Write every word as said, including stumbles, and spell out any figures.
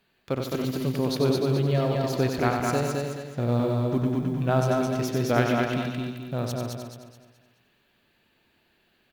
prostřednictvím toho svého umění a své práce budu názornit ty své zážitky.